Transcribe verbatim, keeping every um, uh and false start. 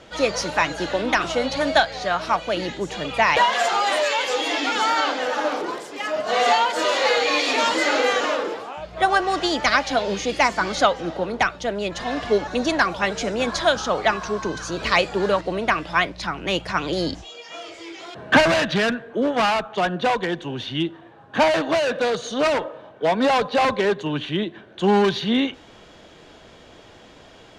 借此反击国民党宣称的十二号会议不存在。 认为目的已达成，无需再防守，与国民党正面冲突。民进党团全面撤手，让出主席台，独留国民党团场内抗议。开会前无法转交给主席，开会的时候我们要交给主席，主席。